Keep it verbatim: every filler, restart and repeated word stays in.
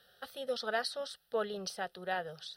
Ácidos grasos poliinsaturados.